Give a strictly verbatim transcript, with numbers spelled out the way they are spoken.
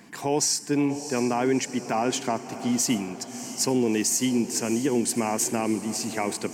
Kosten der neuen Spitalstrategie sind, sondern es sind Sanierungsmaßnahmen, die sich aus der